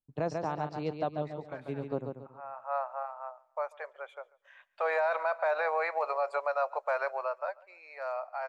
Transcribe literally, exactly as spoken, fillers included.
Interest आना चाहिए तब मैं उसको कंटिन्यू करूँ। हाँ हाँ हाँ हाँ, फर्स्ट इम्प्रेशन। तो यार मैं पहले वही बोलूंगा जो मैंने आपको पहले बोला था कि आई